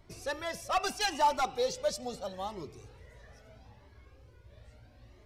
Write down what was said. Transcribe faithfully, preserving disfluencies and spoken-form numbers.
समय सबसे ज्यादा पेशपेश मुसलमान होते हैं।